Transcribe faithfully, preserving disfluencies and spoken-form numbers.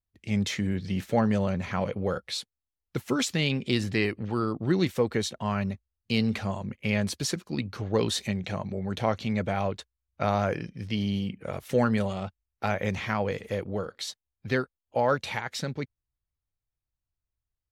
into the formula and how it works. The first thing is that we're really focused on income, and specifically gross income when we're talking about uh, the uh, formula uh, and how it, it works. There are tax implications